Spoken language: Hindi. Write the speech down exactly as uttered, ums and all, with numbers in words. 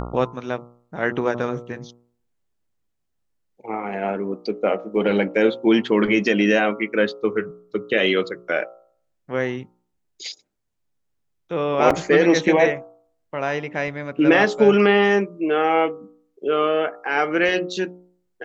बहुत मतलब हर्ट हुआ था उस दिन। हाँ यार, वो तो काफी बुरा लगता है, स्कूल छोड़ के ही चली जाए आपकी क्रश तो फिर तो क्या ही हो सकता है। वही। तो और आप स्कूल फिर में उसके कैसे थे? बाद पढ़ाई लिखाई में मतलब मैं आपका? स्कूल में एवरेज